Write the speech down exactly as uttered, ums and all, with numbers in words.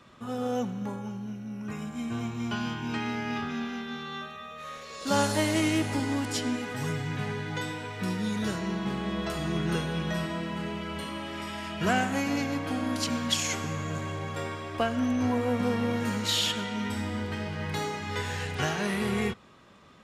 梦里来不及问你冷不冷，来不及说伴我一生。